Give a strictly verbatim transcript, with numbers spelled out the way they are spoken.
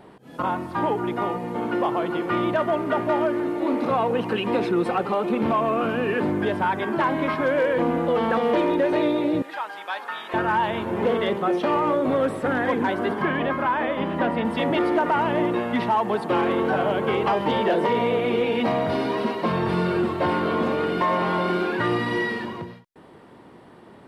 Das Publikum war heute wieder wundervoll und traurig klingt der Schlussakkord in Moll. Wir sagen Dankeschön und auf Wiedersehen. Schauen Sie bald wieder rein, denn etwas Schau muss sein. Und heißt es Bühne frei, da sind Sie mit dabei. Die Schau muss weitergehen, auf Wiedersehen.